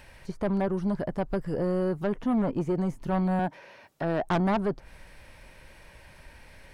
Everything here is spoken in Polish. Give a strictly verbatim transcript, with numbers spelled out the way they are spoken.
Gdzieś tam na różnych etapach y, walczymy i z jednej strony, y, a nawet